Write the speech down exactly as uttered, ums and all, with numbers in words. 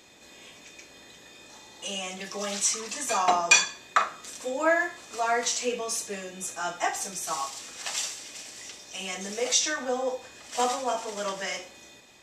And you're going to dissolve four large tablespoons of Epsom salt. And the mixture will bubble up a little bit